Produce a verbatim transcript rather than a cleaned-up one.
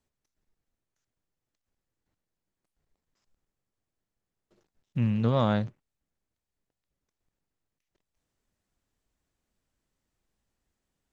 Ừ, đúng rồi.